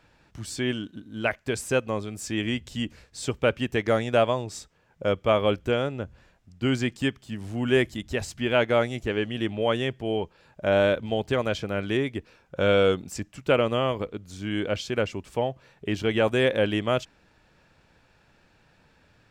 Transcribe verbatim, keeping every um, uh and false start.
pousser l'acte sept dans une série qui, sur papier, était gagnée d'avance euh, par Holton. Deux équipes qui voulaient, qui, qui aspiraient à gagner, qui avaient mis les moyens pour euh, monter en National League. Euh, c'est tout à l'honneur du H C La Chaux-de-Fonds. Et je regardais euh, les matchs.